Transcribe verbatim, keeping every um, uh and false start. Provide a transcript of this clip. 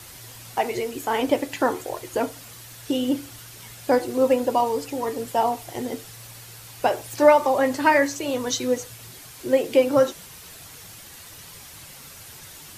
I'm using the scientific term for it. So he starts moving the bubbles towards himself, and then, but throughout the entire scene when she was getting close,